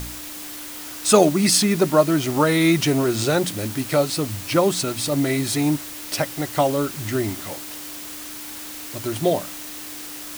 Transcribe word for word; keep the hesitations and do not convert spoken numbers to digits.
So we see the brothers' rage and resentment because of Joseph's amazing Technicolor Dreamcoat. But there's more.